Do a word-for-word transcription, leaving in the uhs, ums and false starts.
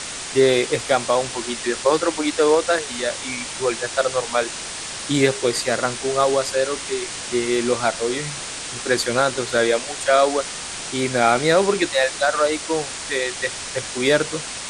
de escampaba un poquito y después otro poquito de gotas y ya y volvió a estar normal. Y después se arrancó un aguacero que, que los arroyos impresionantes, o sea, había mucha agua y me daba miedo porque tenía el carro ahí con, de, de- descubierto